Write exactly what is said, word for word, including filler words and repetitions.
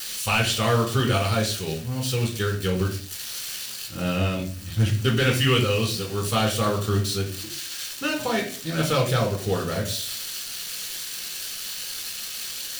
five-star recruit out of high school. Well, so was Garrett Gilbert. Um, there have been a few of those that were five-star recruits that not quite N F L caliber quarterbacks.